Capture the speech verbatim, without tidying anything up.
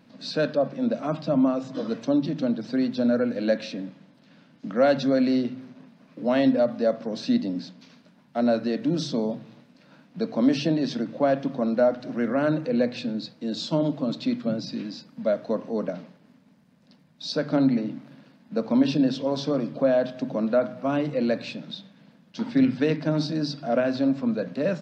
set up in the aftermath of the twenty twenty-three general election gradually wind up their proceedings, and as they do so, the Commission is required to conduct rerun elections in some constituencies by court order. Secondly, the Commission is also required to conduct by-elections to fill vacancies arising from the death